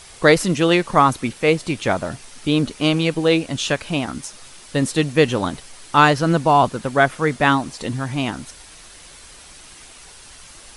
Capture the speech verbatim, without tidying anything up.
Grace and Julia Crosby faced each other, beamed amiably, and shook hands, then stood vigilant, eyes on the ball that the referee balanced in her hands.